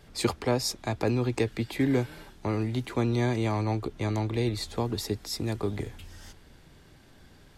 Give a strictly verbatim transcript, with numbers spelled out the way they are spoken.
Sur place, un panneau récapitule en lituanien et en, ang- et en anglais l'histoire de cette synagogue.